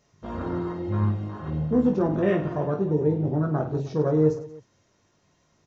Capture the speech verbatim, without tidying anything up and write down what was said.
روز جمعه انتخابات دوره نهم مجلس شورای